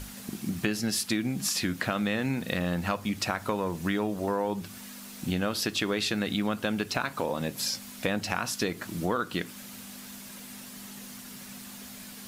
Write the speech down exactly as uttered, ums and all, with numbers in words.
business students who come in and help you tackle a real world, you know, situation that you want them to tackle. And it's fantastic work. It,